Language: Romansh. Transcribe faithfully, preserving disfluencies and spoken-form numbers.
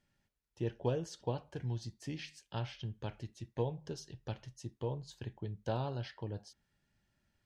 Tier quels quater musicists astgan participontas e participonts frequentar la scolaziun.